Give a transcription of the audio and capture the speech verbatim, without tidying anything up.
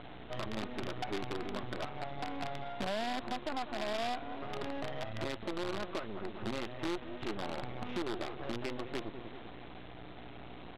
さんめい数が続いておりますが、えー、立ってますね。えー、この中にはですね、スイッチのチューブが人間の手術